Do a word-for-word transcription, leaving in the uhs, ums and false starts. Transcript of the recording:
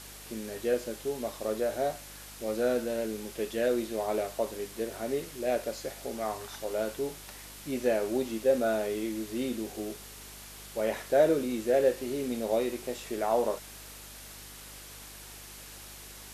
النجاسة مخرجها وزاد المتجاوز على قدر الدرهم لا تصح معه الصلاة إذا وجد ما يزيله ويحتال لإزالته من غير كشف العورة.